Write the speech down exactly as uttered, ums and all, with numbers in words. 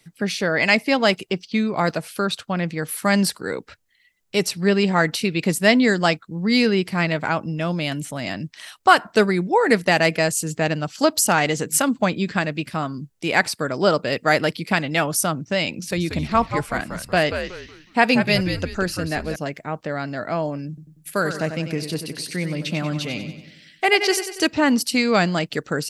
For sure. And I feel like if you are the first one of your friends group, it's really hard too, because then you're like really kind of out in no man's land. But the reward of that, I guess, is that in the flip side is at some point you kind of become the expert a little bit, right? Like you kind of know some things, so you so can you help, help your friends. friends. But, but having, having been, been the person, the person that was that like out there on their own first, first I think, I think is just extremely challenging. challenging. And it just depends too on like your personality.